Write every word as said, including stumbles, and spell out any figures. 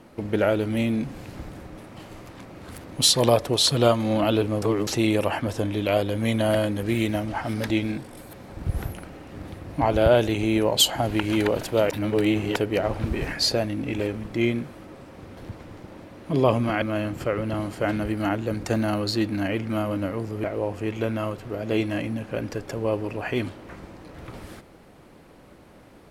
رب العالمين، والصلاة والسلام على المبعوث رحمة للعالمين نبينا محمد وعلى آله وأصحابه وأتباع نبويه تبعهم بإحسان إلى يوم الدين. اللهم علمنا ما ينفعنا وانفعنا بما علمتنا وزدنا علما ونعوذ بك واغفر لنا وتب علينا إنك أنت التواب الرحيم.